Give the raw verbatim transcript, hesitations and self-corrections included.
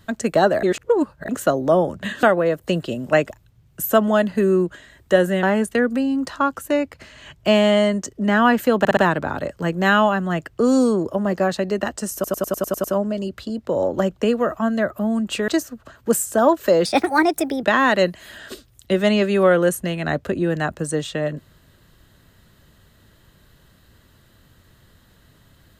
together. Your ranks alone. Our way of thinking, like someone who doesn't realize they're being toxic. And now I feel bad about it. Like now I'm like, ooh, oh my gosh, I did that to so, so, so, so, so many people. Like they were on their own journey, just was selfish and wanted to be bad. And if any of you are listening and I put you in that position,